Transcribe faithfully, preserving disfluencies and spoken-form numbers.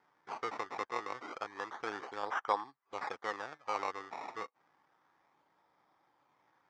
Totes les setenes amb noms tradicionals com la setena o la dolçor.